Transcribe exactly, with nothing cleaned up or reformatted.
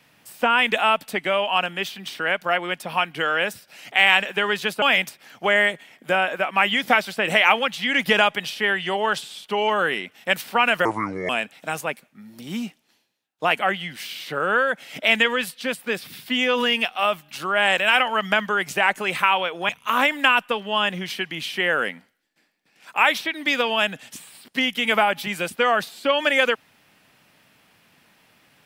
signed up to go on a mission trip, right? We went to Honduras, and there was just a point where the, the my youth pastor said, hey, I want you to get up and share your story in front of everyone. And I was like, me? Like, are you sure? And there was just this feeling of dread. And I don't remember exactly how it went. I'm not the one who should be sharing. I shouldn't be the one speaking about Jesus. There are so many other